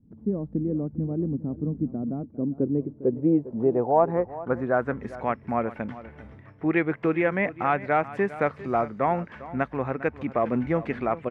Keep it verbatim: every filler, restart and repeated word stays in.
से ऑस्ट्रेलिया लौटने वाले मुसाफिरों की तादाद कम करने की तजवीज़ ज़ेर गौर है। वज़ीर-ए-आज़म स्कॉट मॉरिसन। पूरे विक्टोरिया में आज रात से सख्त लॉकडाउन, नक्ल व हरकत की पाबंदियों के खिलाफ